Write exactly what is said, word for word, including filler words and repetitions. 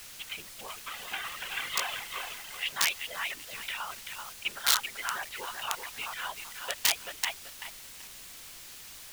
Im Rahmen des Naturparks